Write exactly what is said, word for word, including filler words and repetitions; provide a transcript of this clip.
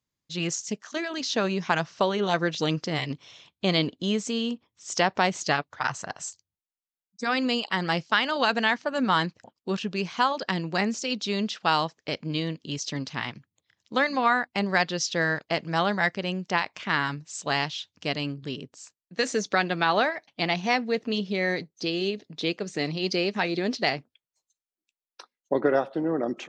strategies to clearly show you how to fully leverage LinkedIn in an easy, step-by-step process. Join me on my final webinar for the month, which will be held on Wednesday, June twelfth at noon Eastern Time. Learn more and register at mellermarketing.com slash getting leads. This is Brenda Meller, and I have with me here Dave Jacobson. Hey, Dave, how are you doing today? Well, good afternoon. I'm